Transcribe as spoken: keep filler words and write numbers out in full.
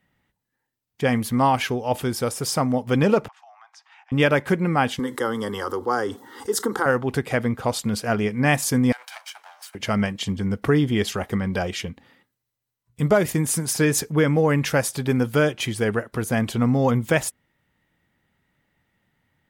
James Marshall offers us a somewhat vanilla performance, and yet I couldn't imagine it going any other way. It's comparable to Kevin Costner's Elliot Ness in The Untouchables, which I mentioned in the previous recommendation. In both instances, we're more interested in the virtues they represent and are more invested.